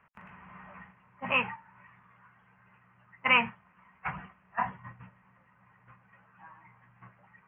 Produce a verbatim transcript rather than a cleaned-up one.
tres, tres.